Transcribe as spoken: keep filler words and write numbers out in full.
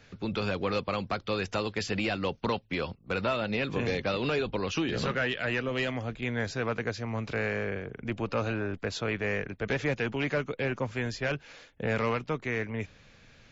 puntos de acuerdo para un pacto de Estado que sería lo propio, ¿verdad, Daniel? Porque sí, cada uno ha ido por lo suyo. Eso, ¿no? Que ayer lo veíamos aquí en ese debate que hacíamos entre diputados del P S O E y del P P. Fíjate, hoy publica el, el Confidencial, eh, Roberto, que el Ministerio